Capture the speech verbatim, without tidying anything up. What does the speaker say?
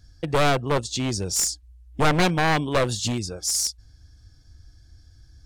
My dad loves Jesus. Yeah, my mom loves Jesus.